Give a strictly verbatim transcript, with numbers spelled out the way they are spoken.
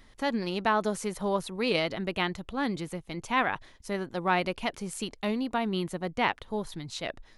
Suddenly, Baldos's horse reared and began to plunge as if in terror, so that the rider kept his seat only by means of adept horsemanship.